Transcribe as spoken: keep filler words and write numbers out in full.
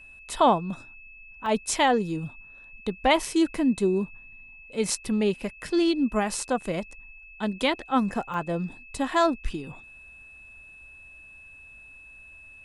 Tom, I tell you, the best you can do is to make a clean breast of it and get Uncle Adam to help you.